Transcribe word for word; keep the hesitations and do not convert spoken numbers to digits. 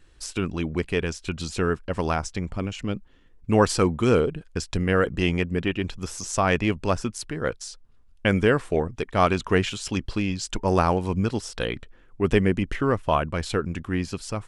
sufficiently wicked as to deserve everlasting punishment, nor so good as to merit being admitted into the society of blessed spirits, and therefore that God is graciously pleased to allow of a middle state, where they may be purified by certain degrees of suffering.